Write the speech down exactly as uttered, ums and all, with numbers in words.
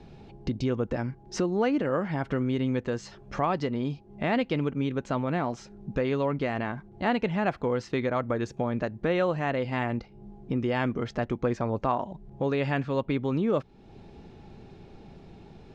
to deal with them. So later, after meeting with his progeny, Anakin would meet with someone else, Bail Organa. Anakin had of course figured out by this point that Bail had a hand in the ambush that took place on Lothal. Only a handful of people knew of